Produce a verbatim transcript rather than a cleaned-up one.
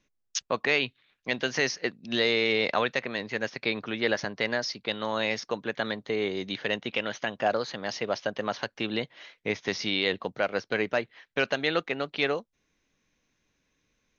Ok, entonces, eh, le, ahorita que mencionaste que incluye las antenas y que no es completamente diferente y que no es tan caro, se me hace bastante más factible este sí el comprar Raspberry Pi. Pero también lo que no quiero